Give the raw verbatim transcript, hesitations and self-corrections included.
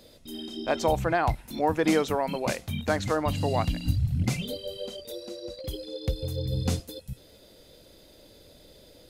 That's all for now. More videos are on the way. Thanks very much for watching.